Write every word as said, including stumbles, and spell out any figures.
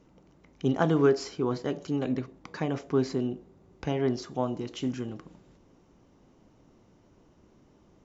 In other words, he was acting like the kind of person parents warn their children about.